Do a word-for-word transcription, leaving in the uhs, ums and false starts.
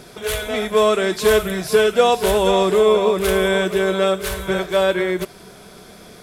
میباره چه بی صدا بارون دلم به غریب